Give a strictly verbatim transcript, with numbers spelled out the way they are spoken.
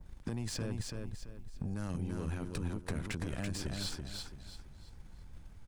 Then he said, now you will have to look after the answers.